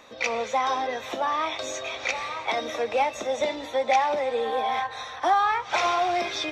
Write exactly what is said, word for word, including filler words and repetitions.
Pulls out a flask and forgets his infidelity. I always